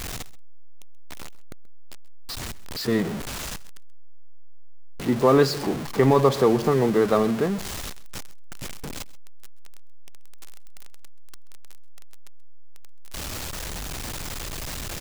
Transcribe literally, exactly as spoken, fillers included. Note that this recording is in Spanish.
Sí. ¿Y cuáles, qué motos te gustan concretamente?